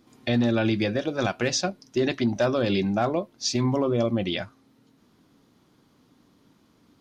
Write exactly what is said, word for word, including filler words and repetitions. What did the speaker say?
En el aliviadero de la presa tiene pintado el indalo, símbolo de Almería.